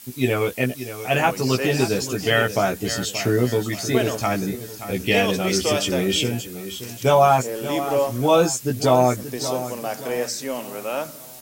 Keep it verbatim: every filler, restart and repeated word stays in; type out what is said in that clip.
you know, and you know, I'd have to look into this to verify that this is true, but we've seen this time and again in other situations. They'll ask, was the dog